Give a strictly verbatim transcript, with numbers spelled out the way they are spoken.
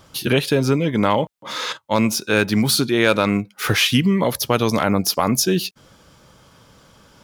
ich recht entsinne, genau. Und äh, die musstet ihr ja dann verschieben auf zwanzig einundzwanzig.